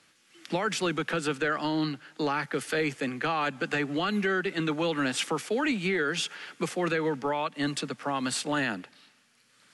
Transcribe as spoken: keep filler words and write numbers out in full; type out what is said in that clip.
largely because of their own lack of faith in God, but they wandered in the wilderness for forty years before they were brought into the promised land.